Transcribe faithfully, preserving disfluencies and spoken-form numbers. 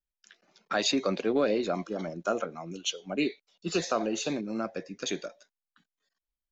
Així contribueix àmpliament al renom del seu marit i s'estableixen en una petita ciutat.